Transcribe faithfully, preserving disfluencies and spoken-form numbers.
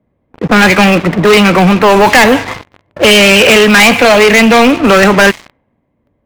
con la que constituyen el conjunto vocal. Eh, el maestro David Rendón, lo dejo para el